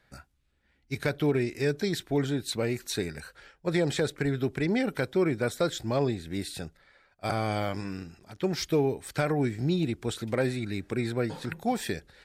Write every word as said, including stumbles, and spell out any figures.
и которые это используют в своих целях. Вот я вам сейчас приведу пример, который достаточно малоизвестен. О, о том, что второй в мире после Бразилии производитель кофе